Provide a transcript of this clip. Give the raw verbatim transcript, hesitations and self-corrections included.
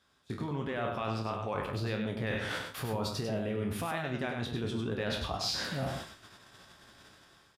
C K nu, det er at presse ret højt, og så at man kan få os til at lave en fejl, når vi er i gang med at spille os ud af deres pres. Ja.